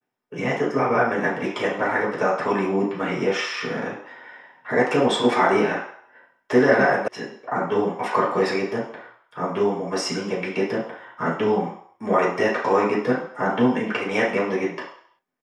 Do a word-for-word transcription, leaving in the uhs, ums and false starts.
هي هتطلع بقى من الامريكان بقى، الحاجات بتاعت هوليوود ما هياش آه، حاجات كده مصروف عليها. طلع لا، الناس عندهم افكار كويسه جدا، عندهم ممثلين جامدين جدا، عندهم معدات قويه جدا، عندهم امكانيات جامده جدا.